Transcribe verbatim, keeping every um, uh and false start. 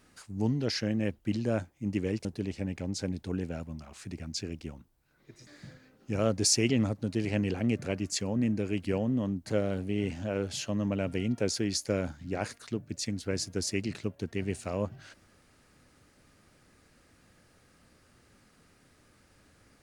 wunderschöne Bilder in die Welt. Natürlich eine ganz eine tolle Werbung auch für die ganze Region. Ja, das Segeln hat natürlich eine lange Tradition in der Region und äh, wie äh, schon einmal erwähnt, also ist der Yachtclub bzw. der Segelclub der D W V